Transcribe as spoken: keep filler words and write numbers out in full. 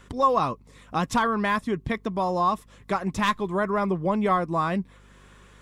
blowout. Uh, Tyrann Mathieu had picked the ball off, gotten tackled right around the one-yard line.